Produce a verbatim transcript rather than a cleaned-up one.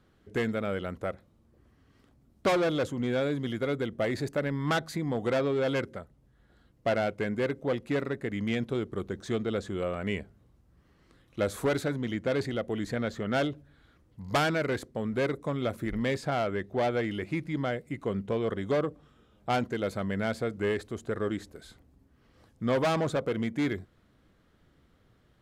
pretendan adelantar. Todas las unidades militares del país están en máximo grado de alerta para atender cualquier requerimiento de protección de la ciudadanía. Las fuerzas militares y la Policía Nacional van a responder con la firmeza adecuada y legítima y con todo rigor ante las amenazas de estos terroristas. No vamos a permitir